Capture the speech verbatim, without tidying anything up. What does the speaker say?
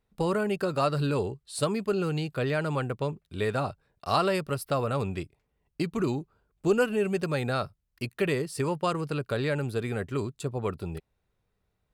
పౌరాణిక గాథల్లో సమీపంలోని కళ్యాణమండపం లేదా ఆలయ ప్రస్తావన ఉంది, ఇప్పుడు పునర్నిర్మితమైనా, ఇక్కడే శివపార్వతుల కళ్యాణం జరిగినట్లు చెప్పబడుతుంది.